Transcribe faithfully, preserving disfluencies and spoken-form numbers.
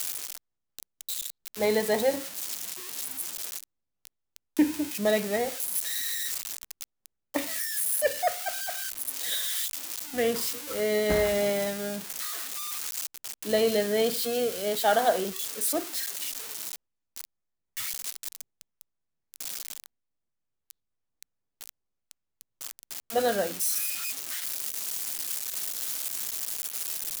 ليلى زاهر ملك زاهر ماشي. آه... ليلى ماشي. شعرها ايه؟ اسود. من الرئيس